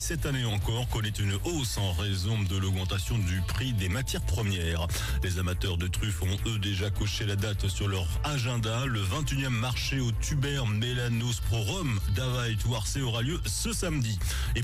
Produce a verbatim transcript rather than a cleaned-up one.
cette année encore, connaît une hausse en raison de l'augmentation du prix des matières premières. Les amateurs de truffes ont eux déjà coché la date sur leur agenda. Le vingt et unième marché au tuber Mélanosporum d'Ava et Touarcé aura lieu ce samedi. Et